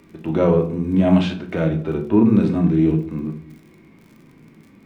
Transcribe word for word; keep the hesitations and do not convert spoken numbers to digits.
Тогава нямаше така литература, не знам дали от